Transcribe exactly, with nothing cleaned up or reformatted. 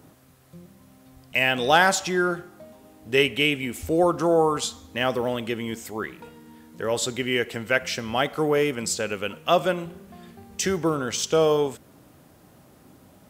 And last year, they gave you four drawers. Now they're only giving you three. They're also giving you a convection microwave instead of an oven, two burner stove,